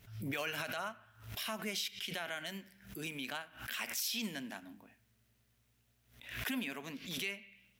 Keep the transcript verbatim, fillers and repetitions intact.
멸하다, 파괴시키다라는 의미가 같이 있는다는 거예요. 그럼 여러분, 이게